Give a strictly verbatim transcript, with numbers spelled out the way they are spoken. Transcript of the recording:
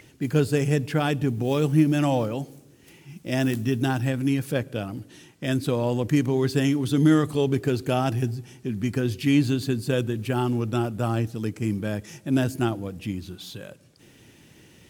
because they had tried to boil him in oil, and it did not have any effect on him. And so all the people were saying it was a miracle because God had, because Jesus had said that John would not die till he came back. And that's not what Jesus said.